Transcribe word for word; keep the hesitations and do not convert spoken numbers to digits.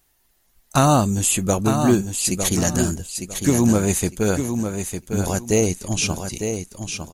Ah, monsieur Barbe-Bleue, s'écrie la dinde, que vous m'avez fait peur, que vous m'avez fait peur. Mon ratet est enchanté.